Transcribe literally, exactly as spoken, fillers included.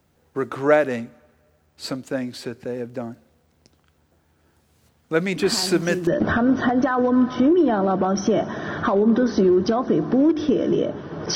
regretting some things that they have done. Let me just submit. 他们参加我们居民养老保险，好，我们都是有缴费补贴的。